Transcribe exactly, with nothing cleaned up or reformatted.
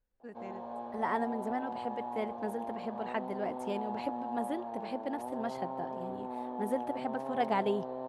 التالت. لأ أنا من زمان وباحب التالت، ما زلت باحبه لحد دلوقتي يعني، وباحب ما زلت باحب نفس المشهد ده، يعني ما زلت باحب أتفرّج عليه.